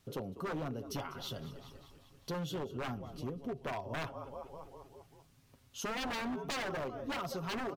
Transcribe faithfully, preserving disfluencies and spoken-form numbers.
各种各样的假神，真是晚节不保啊！所罗门到了亚斯他路，